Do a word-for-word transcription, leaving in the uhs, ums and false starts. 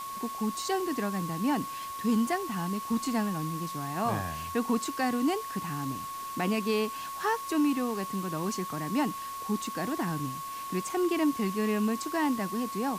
그리고 고추장도 들어간다면 된장 다음에 고추장을 넣는 게 좋아요. 네. 그리고 고춧가루는 그 다음에. 만약에 화학조미료 같은 거 넣으실 거라면 고춧가루 다음에. 그리고 참기름, 들기름을 추가한다고 해도요.